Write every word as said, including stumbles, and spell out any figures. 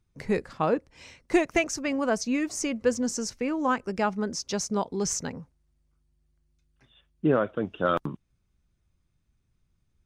Kirk Hope. Kirk, thanks for being with us. You've said businesses feel like the government's just not listening. Yeah, I think um,